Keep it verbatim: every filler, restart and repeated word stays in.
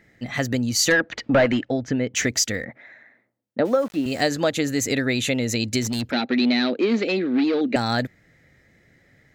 has been usurped by the ultimate trickster. Now, Loki, as much as this iteration is a Disney property now, is a real god.